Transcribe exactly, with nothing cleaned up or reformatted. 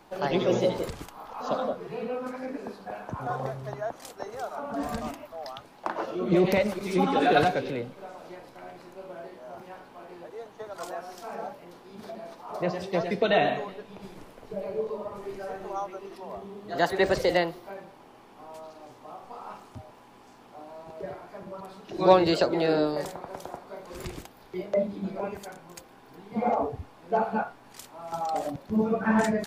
Hai così. So. You can you can do left actually. There's there's people there. Just play first then. Gol je shot punya.